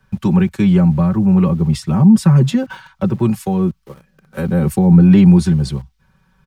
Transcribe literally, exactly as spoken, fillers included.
untuk mereka yang baru memeluk agama Islam sahaja ataupun for uh, for Malay Muslim as well?